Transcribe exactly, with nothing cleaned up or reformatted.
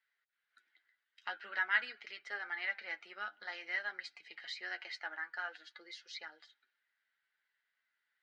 El programari utilitza de manera creativa la idea de mistificació d'aquesta branca dels estudis socials.